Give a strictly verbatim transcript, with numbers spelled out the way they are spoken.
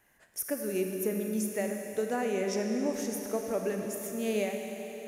wskazuje wiceminister. Dodaje, że mimo wszystko problem istnieje.